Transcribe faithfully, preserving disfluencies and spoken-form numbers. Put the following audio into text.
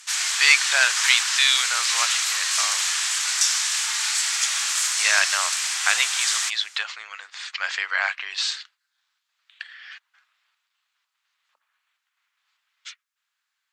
Big fan of Creed two when I was watching it. Um, yeah, no, I think he's he's definitely one of my favorite actors.